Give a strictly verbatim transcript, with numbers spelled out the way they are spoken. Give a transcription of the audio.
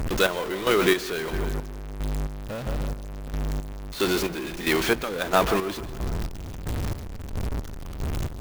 Så da han var yngre, jo læste jeg jo. Ja. Så det er, sådan, det, det er jo fedt nok, at han har på noget.